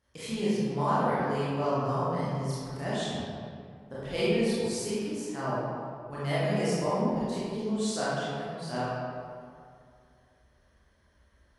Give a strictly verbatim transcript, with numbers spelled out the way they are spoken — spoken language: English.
If he is moderately well known in his profession, the Pavers will seek his help whenever his own particular subject comes up.